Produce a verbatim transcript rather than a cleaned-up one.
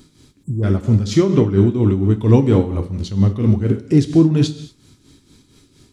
y a la Fundación W W W Colombia o la Fundación Banco de la Mujer es por un estudio